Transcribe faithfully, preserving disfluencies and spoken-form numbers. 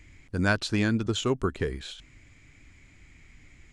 And that's the end of the Soper case.